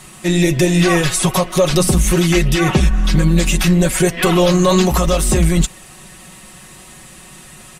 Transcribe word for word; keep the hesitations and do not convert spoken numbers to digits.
Deli deli sokaklarda sıfır yedi. Memleketin nefret dolu, ondan bu kadar sevinç.